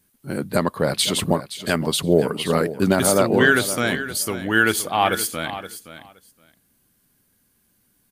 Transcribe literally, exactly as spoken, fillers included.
Uh, Democrats, Democrats just want just endless want wars, endless right? Wars. Isn't that it's how that works? Weirdest thing. It's the weirdest, oddest thing.